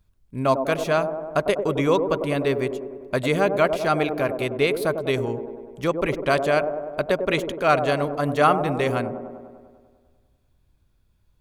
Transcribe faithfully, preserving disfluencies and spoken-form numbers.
ਨੌਕਰਸ਼ਾਹ ਅਤੇ ਉਦਯੋਗਪਤੀਆਂ ਦੇ ਵਿੱਚ ਅਜਿਹਾ ਗੱਠ ਸ਼ਾਮਿਲ ਕਰਕੇ ਦੇਖ ਸਕਦੇ ਹੋ ਜੋ ਭ੍ਰਿਸ਼ਟਾਚਾਰ ਅਤੇ ਭ੍ਰਿਸ਼ਟ ਕਾਰਜਾਂ ਨੂੰ ਅੰਜਾਮ ਦਿੰਦੇ ਹਨ।